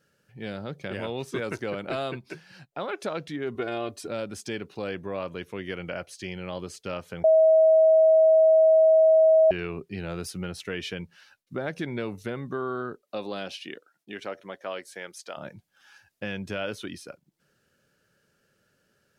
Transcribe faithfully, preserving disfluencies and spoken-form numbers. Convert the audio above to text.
Yeah. Okay. Yeah. Well, we'll see how it's going. Um, I want to talk to you about uh, the state of play broadly before we get into Epstein and all this stuff and to, you know, this administration. Back in November of last year, you were talking to my colleague, Sam Stein, and uh, that's what you said.